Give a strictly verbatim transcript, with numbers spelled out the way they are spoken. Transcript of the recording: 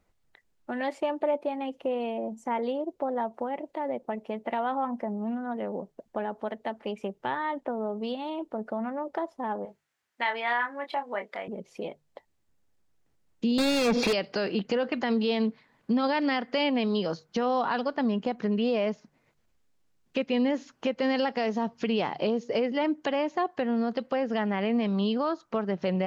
Uno siempre tiene que salir por la puerta de cualquier trabajo, aunque a uno no le guste. Por la puerta principal, todo bien, porque uno nunca sabe. La vida da muchas vueltas y es cierto. Sí, es cierto. Y creo que también no ganarte enemigos. Yo algo también que aprendí es que tienes que tener la cabeza fría. Es, es la empresa, pero no te puedes ganar enemigos por defender